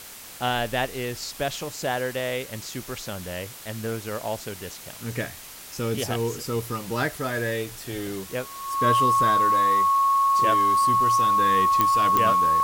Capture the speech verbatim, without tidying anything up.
Uh, that is Special Saturday and Super Sunday, and those are also discounts. Okay, so it's yes. so so from Black Friday to yep. Special Saturday to yep. Super Sunday to Cyber yep. Monday.